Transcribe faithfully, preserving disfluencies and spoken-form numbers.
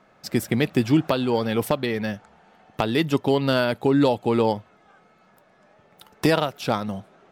che, che mette giù il pallone, lo fa bene. Palleggio con Collocolo. Terracciano